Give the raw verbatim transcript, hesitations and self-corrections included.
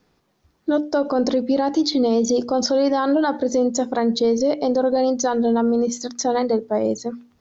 Lottò contro i pirati cinesi, consolidando la presenza francese ed organizzando l'amministrazione del paese.